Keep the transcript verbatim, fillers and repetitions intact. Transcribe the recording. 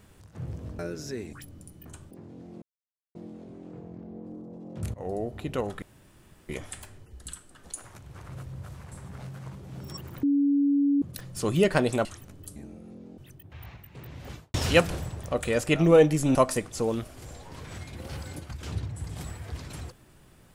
Mal sehen. Okidoki. So, hier kann ich nach... Yep. Okay, es geht nur in diesen Toxic-Zonen.